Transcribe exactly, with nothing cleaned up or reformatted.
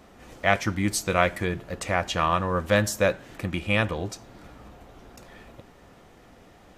attributes that I could attach on, or events that can be handled.